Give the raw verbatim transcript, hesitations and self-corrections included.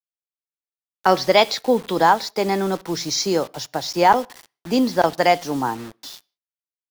Els drets culturals tenen una posició especial dins dels drets humans.